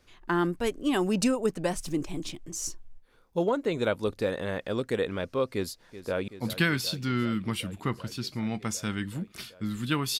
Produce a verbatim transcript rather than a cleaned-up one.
Um, but, you know, we do it with the best of intentions. Well, one thing that I've looked at, and I look at it in my book, is. En tout cas, aussi de, moi, j'ai beaucoup apprécié ce moment passé avec vous. De vous dire aussi